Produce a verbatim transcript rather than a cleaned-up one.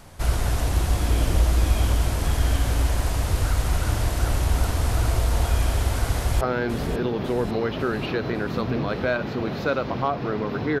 Times it'll absorb moisture in shipping or something like that, so we've set up a hot room over here